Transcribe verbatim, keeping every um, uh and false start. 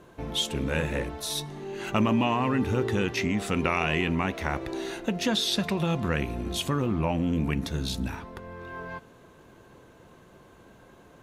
in their heads. A mamma in her kerchief and I in my cap had just settled our brains for a long winter's nap.